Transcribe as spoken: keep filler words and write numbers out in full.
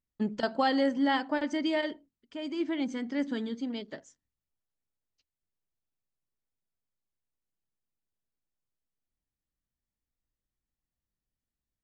Entonces, ¿cuál es la, cuál sería, el- qué hay de diferencia entre sueños y metas?